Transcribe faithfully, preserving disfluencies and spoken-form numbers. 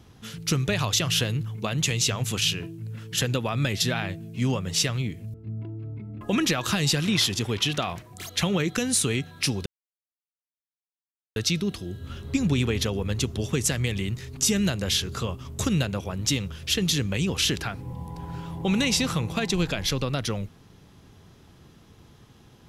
准备好向神完全降服时，神的完美之爱与我们相遇。我们只要看一下历史就会知道，成为跟随主的基督徒，并不意味着我们就不会再面临艰难的时刻、困难的环境，甚至没有试探。我们内心很快就会感受到那种